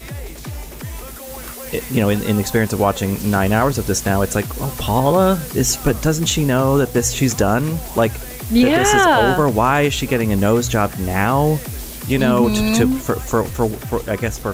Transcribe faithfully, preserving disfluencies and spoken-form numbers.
it, you know, in, in the experience of watching nine hours of this now, it's like, oh, Paula is, but doesn't she know that this she's done? Like, yeah. that this is over? Why is she getting a nose job now? You know, mm-hmm. to, to for, for, for, for, I guess, for